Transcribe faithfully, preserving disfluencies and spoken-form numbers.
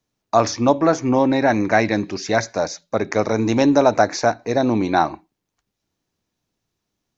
Els nobles no n'eren gaire entusiastes perquè el rendiment de la taxa era nominal.